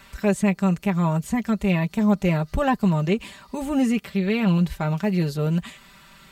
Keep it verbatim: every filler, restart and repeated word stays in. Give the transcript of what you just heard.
cinquante quarante cinquante et un quarante et un pour la commander ou vous nous écrivez à Onde Femme Radio Zone